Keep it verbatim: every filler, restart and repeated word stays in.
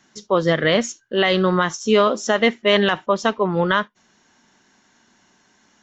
disposa res, la inhumació s'ha de fer en la fossa comuna